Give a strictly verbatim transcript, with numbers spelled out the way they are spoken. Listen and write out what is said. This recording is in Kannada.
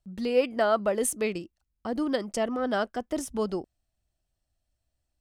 ಬ್ಲೇಡ್‌ನ ಬಳಸ್ಬೇಡಿ. ಅದು ನನ್ ಚರ್ಮನ ಕತ್ತರಿಸ್ಬೋದು.